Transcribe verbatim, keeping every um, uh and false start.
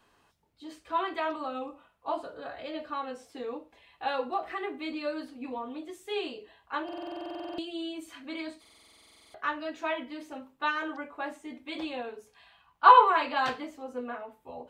just comment down below, also uh, in the comments too, uh, what kind of videos you want me to see. I'm gonna these videos. I'm gonna try to do some fan requested videos. Oh my god, this was a mouthful.